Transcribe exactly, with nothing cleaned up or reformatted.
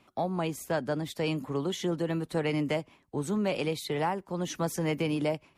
on Mayıs'ta Danıştay'ın kuruluş yıl dönümü töreninde uzun ve eleştirel konuşması nedeniyle